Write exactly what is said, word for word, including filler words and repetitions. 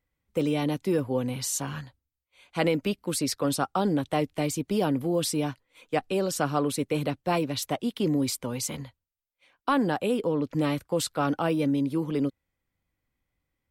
näyttelijänä työhuoneessaan. Hänen pikkusiskonsa Anna täyttäisi pian vuosia ja Elsa halusi tehdä päivästä ikimuistoisen. Anna ei ollut näet koskaan aiemmin juhlinut